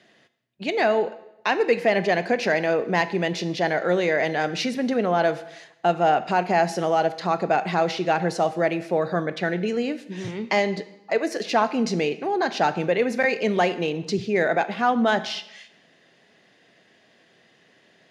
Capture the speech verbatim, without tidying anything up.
You know, I'm a big fan of Jenna Kutcher. I know, Mac, you mentioned Jenna earlier, and um, she's been doing a lot of of uh, podcasts and a lot of talk about how she got herself ready for her maternity leave. Mm-hmm. And it was shocking to me. Well, not shocking, but it was very enlightening to hear about how much